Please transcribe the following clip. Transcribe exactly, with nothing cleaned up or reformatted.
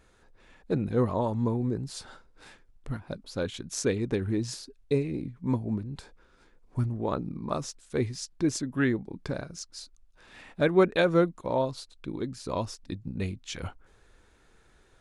And there are moments, perhaps I should say there is a moment, when one must face disagreeable tasks, at whatever cost to exhausted nature.